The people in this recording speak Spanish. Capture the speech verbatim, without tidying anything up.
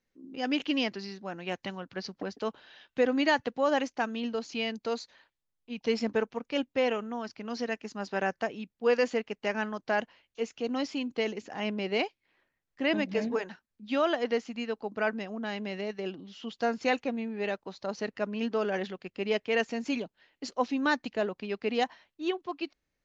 y a mil quinientos dices, bueno, ya tengo el presupuesto, pero mira, te puedo dar esta mil doscientos y te dicen, pero ¿por qué el pero? No, es que no será que es más barata y puede ser que te hagan notar, es que no es Intel, es A M D. Créeme que es Ujú. buena. Yo la- he decidido comprarme una A M D del sustancial que a mí me hubiera costado cerca mil dólares, lo que quería, que era sencillo. Es ofimática lo que yo quería y un poquito